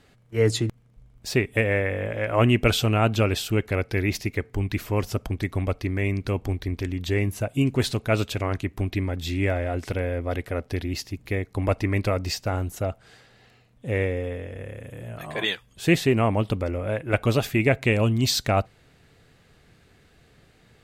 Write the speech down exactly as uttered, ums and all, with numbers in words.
dieci. Sì, eh, ogni personaggio ha le sue caratteristiche, punti forza, punti combattimento, punti intelligenza. In questo caso c'erano anche i punti magia e altre varie caratteristiche, combattimento a distanza. Eh, è carino. Oh, sì, sì, no, molto bello. Eh, la cosa figa è che ogni scatto